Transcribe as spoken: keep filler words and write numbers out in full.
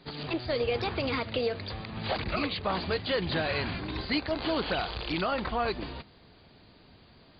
Entschuldige, der Finger hat gejuckt. Viel Spaß mit Ginger in Sieg und Luther. Die neuen Folgen.